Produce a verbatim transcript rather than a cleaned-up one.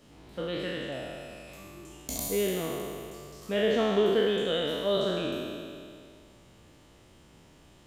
So basically that. Yun o. Meron siyang bulsa dito and also dito.